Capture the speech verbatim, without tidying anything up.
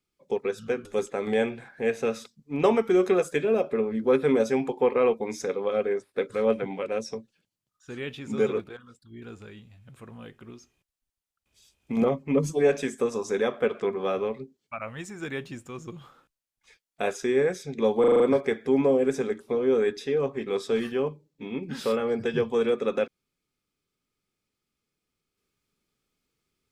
por respeto, pues también esas. No me pidió que las tirara, pero igual se me hacía un poco raro conservar este pruebas de embarazo. Sería De chistoso que ro- todavía las tuvieras ahí en forma de cruz. No, no sería chistoso, sería perturbador. Para mí sí sería chistoso. Así es, lo bueno que tú no eres el exnovio de Chio y lo soy yo. Mm, solamente yo podría tratar